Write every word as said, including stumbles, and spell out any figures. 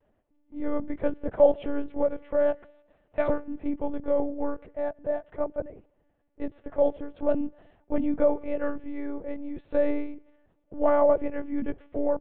You know, because the culture is what attracts certain people to go work at that company. It's the culture. It's when, when you go interview and you say, wow, I've interviewed at four